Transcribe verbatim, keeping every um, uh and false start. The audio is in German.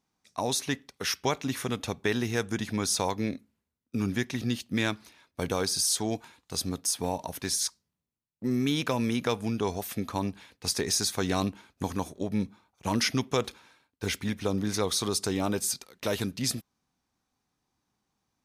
auslegt. Sportlich von der Tabelle her würde ich mal sagen, nun wirklich nicht mehr, weil da ist es so, dass man zwar auf das mega, mega Wunder hoffen kann, dass der S S V Jahn noch nach oben ranschnuppert. Der Spielplan will es auch so, dass der Jahn jetzt gleich an diesem